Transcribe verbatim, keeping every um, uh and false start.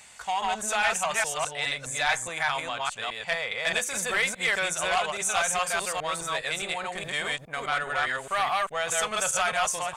common side hustles and exactly how much they pay. And this is great because a lot of these side hustles are ones that anyone can do, no matter where you're from. Whereas some of the side hustles